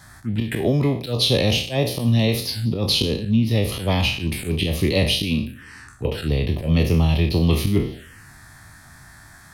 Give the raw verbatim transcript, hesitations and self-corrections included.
publieke omroep dat ze er spijt van heeft dat ze niet heeft gewaarschuwd voor Jeffrey Epstein. Kort geleden kwam met hem aan rit onder vuur.